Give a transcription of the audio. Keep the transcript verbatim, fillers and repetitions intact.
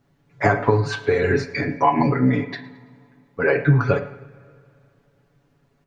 Apples, pears and pomegranate. But I do like